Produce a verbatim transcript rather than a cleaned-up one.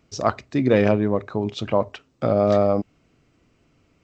aktig grej hade ju varit coolt såklart. Uh,